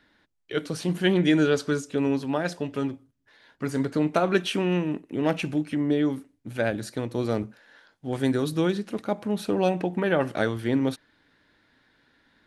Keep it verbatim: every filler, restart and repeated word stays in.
Eu tô sempre vendendo as coisas que eu não uso mais, comprando. Por exemplo, eu tenho um tablet e um, e um notebook meio velhos que eu não tô usando. Vou vender os dois e trocar por um celular um pouco melhor. Aí eu vendo meus.